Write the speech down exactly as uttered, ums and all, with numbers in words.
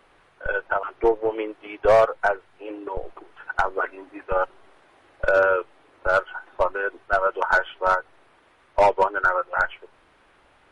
دومین دیدار از این نوع بود. اولین دیدار در سال نود و هشت و آبان نود و هشت بود.